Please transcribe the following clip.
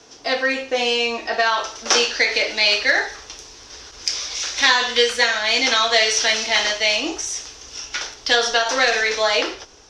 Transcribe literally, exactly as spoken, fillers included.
everything about the Cricut Maker, how to design and all those fun kind of things. Tells about the rotary blade.